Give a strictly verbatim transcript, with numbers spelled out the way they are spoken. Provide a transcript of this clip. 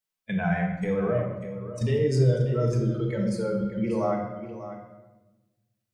And I am Taylor Rowe. Today is a relatively quick episode. We get a lot